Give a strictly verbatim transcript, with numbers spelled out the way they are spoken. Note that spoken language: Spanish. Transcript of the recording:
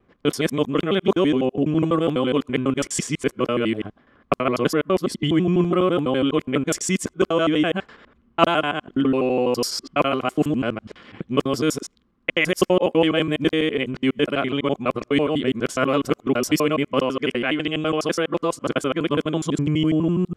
Entonces, eso obviamente en Twitter y luego más y interesar a los grupos y no todos que hay en los otros para que no nos ni un